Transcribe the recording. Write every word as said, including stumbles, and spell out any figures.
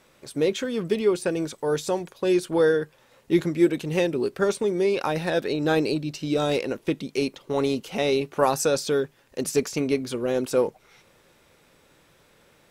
make sure your video settings are someplace where your computer can handle it. Personally, me, I have a nine eighty Ti and a fifty-eight twenty K processor and sixteen gigs of RAM, so